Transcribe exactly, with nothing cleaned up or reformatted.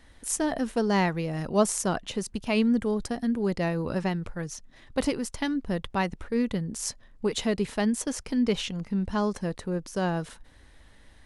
Sir of Valeria was such as became the daughter and widow of emperors, but it was tempered by the prudence which her defenceless condition compelled her to observe.